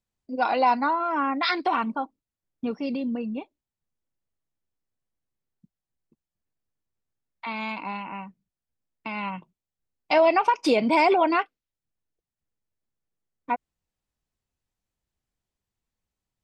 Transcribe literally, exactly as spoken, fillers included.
gọi là nó nó an toàn không, nhiều khi đi mình ấy. À à à à em ơi, nó phát triển thế luôn á? Thật.